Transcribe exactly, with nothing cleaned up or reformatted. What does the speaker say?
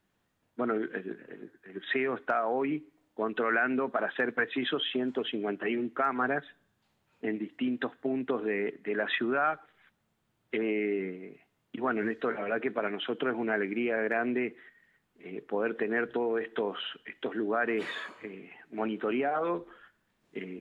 Bueno, el, el, el C E O está hoy controlando, para ser precisos, ciento cincuenta y una cámaras en distintos puntos de, de la ciudad. Eh, y bueno, en esto la verdad que para nosotros es una alegría grande eh, poder tener todos estos, estos lugares eh, monitoreados. Eh,